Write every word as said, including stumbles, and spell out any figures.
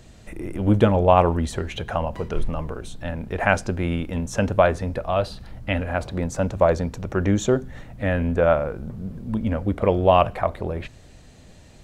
We've done a lot of research to come up with those numbers, and it has to be incentivizing to us, and it has to be incentivizing to the producer, and uh, we, you know, we put a lot of calculation.